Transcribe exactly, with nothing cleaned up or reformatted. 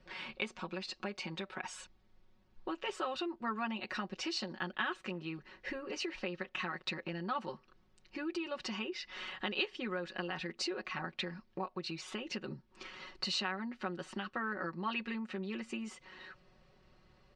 is published by Tinder Press. Well, this autumn we're running a competition and asking you, who is your favourite character in a novel? Who do you love to hate? And if you wrote a letter to a character, what would you say to them? To Sharon from The Snapper or Molly Bloom from Ulysses?